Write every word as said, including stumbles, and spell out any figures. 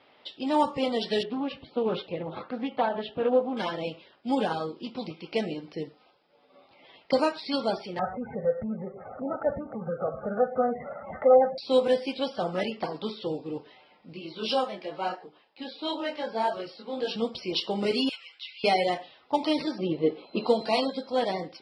E não apenas das duas pessoas que eram requisitadas para o abonarem moral e politicamente. Cavaco Silva assina a ficha da P I D e no capítulo das observações escreve sobre a situação marital do sogro. Diz o jovem Cavaco que o sogro é casado em segundas núpcias com Maria Mendes Vieira, com quem reside e com quem o declarante